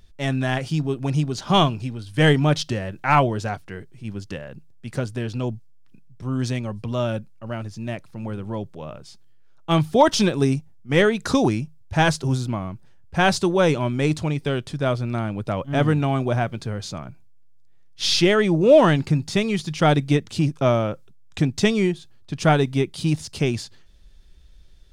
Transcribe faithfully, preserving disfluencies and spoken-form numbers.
and that he w- when he was hung, he was very much dead, hours after he was dead, because there's no bruising or blood around his neck from where the rope was. Unfortunately, Mary Cooey, passed, who's his mom, passed away on May twenty-third, two thousand nine without mm. ever knowing what happened to her son. Sherry Warren continues to try to get Keith, uh, continues to try to get Keith's case